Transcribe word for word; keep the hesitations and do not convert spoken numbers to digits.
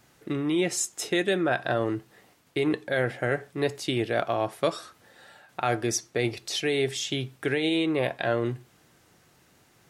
Níos tireama ann inarthar na tíre áfach agus beidh tréimhsí gréine ann.